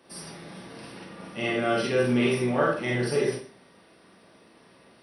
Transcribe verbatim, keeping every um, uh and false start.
And uh, she does amazing work, and her site is